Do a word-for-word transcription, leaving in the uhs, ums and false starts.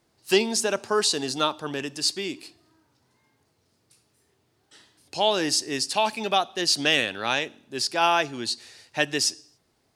things that a person is not permitted to speak. Paul is, is talking about this man, right? This guy who was, had this